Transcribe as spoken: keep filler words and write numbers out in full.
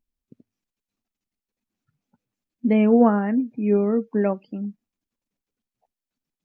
The one you're blocking.